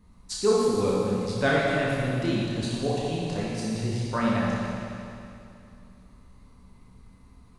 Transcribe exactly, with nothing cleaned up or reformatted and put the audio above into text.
Skillful workman is very careful indeed as to what he takes into his brain attic.